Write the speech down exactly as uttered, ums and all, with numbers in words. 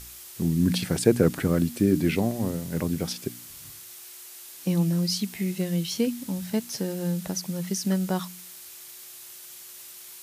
multifacette, à la pluralité des gens et à leur diversité. Et on a aussi pu vérifier, en fait, euh, parce qu'on a fait ce même parcours